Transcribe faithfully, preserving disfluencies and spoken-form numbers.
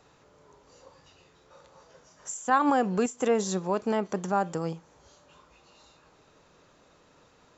самое быстрое животное под водой